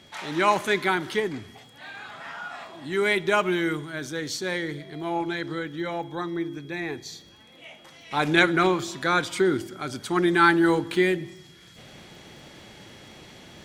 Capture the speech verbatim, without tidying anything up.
And y'all think I'm kidding. U A W, as they say in my old neighborhood, you all brung me to the dance. I'd never know, it's God's truth. I was a twenty-nine-year-old kid.